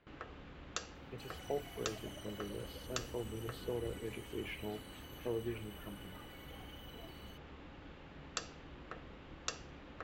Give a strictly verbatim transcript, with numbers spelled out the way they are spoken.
It is operated by the West Central Minnesota Educational Television Company.